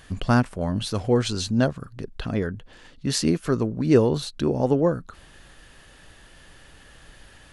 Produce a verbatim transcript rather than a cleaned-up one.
platforms, the horses never get tired. You see, for the wheels do all the work.